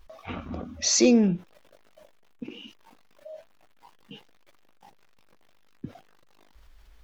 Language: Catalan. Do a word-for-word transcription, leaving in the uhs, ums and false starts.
cinc.